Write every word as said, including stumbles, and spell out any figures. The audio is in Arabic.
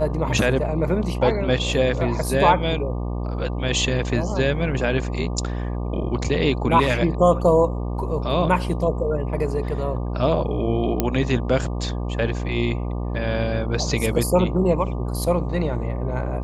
دي ما مش عارف، ما فهمتش حاجه، بتمشى في الزمن بتمشى في الزمن مش عارف ايه، وتلاقي كلها محشي طاقه اه محشي طاقه باين حاجه زي كده. اه اه واغنية البخت مش عارف ايه، آه بس بس كسروا جابتني. الدنيا برضه، كسروا الدنيا يعني. انا